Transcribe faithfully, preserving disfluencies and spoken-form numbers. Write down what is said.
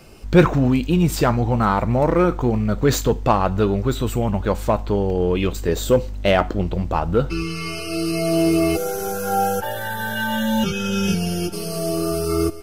Per cui iniziamo con Armor, con questo pad, con questo suono che ho fatto io stesso, è appunto un pad.